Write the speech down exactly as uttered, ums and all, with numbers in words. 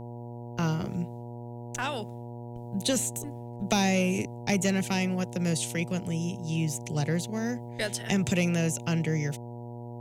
Um, How? Just by identifying what the most frequently used letters were. Gotcha. And putting those under your